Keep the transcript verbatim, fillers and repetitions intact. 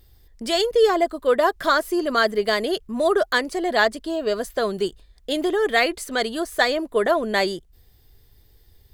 జైంతియాలకు కూడా ఖాసీల మాదిరిగానే మూడు అంచెల రాజకీయ వ్యవస్థ ఉంది, ఇందులో రైడ్స్ మరియు సైయం కూడా ఉన్నాయి.